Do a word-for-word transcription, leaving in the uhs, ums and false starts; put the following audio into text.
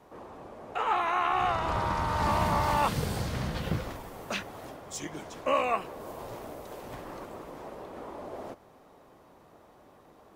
지그지. 아!